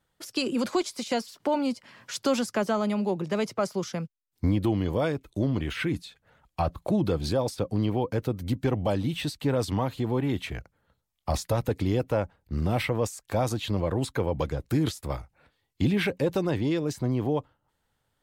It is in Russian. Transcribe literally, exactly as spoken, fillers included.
И вот хочется сейчас вспомнить, что же сказал о нем Гоголь. Давайте послушаем. «Недоумевает ум решить, откуда взялся у него этот гиперболический размах его речи. Остаток ли это нашего сказочного русского богатырства, или же это навеялось на него